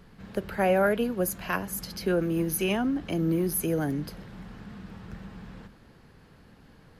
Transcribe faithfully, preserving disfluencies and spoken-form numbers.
The priority was passed to a museum in New Zealand.